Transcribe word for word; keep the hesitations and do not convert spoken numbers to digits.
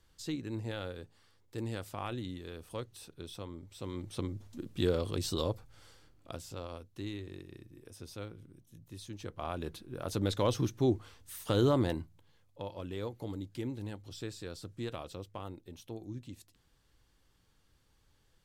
se den her, den her farlige øh, frygt, øh, som, som, som bliver ridset op. Altså, det, altså så, det, det synes jeg bare er lidt... Altså, man skal også huske på, freder man og, og laver, går man igennem den her proces her, så bliver der altså også bare en, en stor udgift.